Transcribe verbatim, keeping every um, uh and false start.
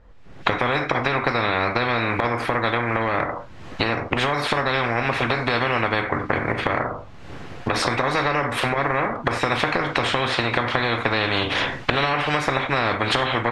كطريقة تحضيره كده أنا دايما بقعد أتفرج عليهم، اللي هو يعني مش بقعد أتفرج عليهم، هم في البيت بيعملوا وأنا باكل فاهمني. ف بس كنت عاوز أجرب في مرة، بس أنا فاكر التشوش يعني كام حاجة كده يعني. اللي أنا عارفه مثلا إن إحنا بنشوح البصل